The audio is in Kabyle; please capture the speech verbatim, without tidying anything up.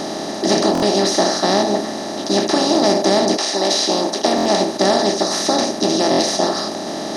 deg umihi s axxam, yewwi-yi nadam deg tmacint armi ɛeddaɣ i teɣsert ideg ara rseɣ.